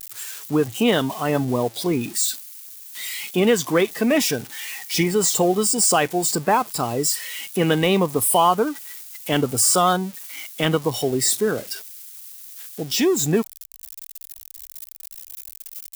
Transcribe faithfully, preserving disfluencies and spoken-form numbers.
With him I am well pleased. In his Great Commission, Jesus told his disciples to baptize in the name of the Father, and of the Son, and of the Holy Spirit. Well, Jews knew